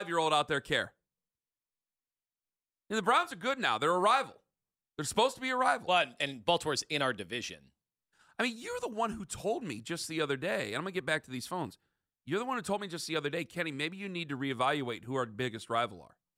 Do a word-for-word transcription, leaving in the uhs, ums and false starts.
five-year-old out there care? And the Browns are good now. They're a rival. They're supposed to be a rival. Well, and Baltimore's in our division. I mean, you're the one who told me just the other day, and I'm going to get back to these phones. You're the one who told me just the other day, Kenny, maybe you need to reevaluate who our biggest rival are.